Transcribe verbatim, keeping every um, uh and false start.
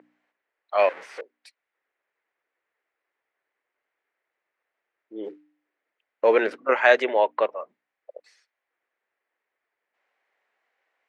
آه بالضبط. إمم. هو بالنسبة له الحياة دي مؤقتة. خلاص.